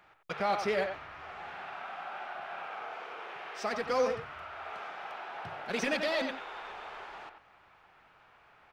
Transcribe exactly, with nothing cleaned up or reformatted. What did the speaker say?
The cards here. Sight of goal. And he's in again.